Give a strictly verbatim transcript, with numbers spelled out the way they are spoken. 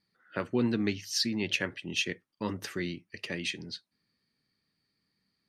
have won the Meath Senior Championship on three occasions.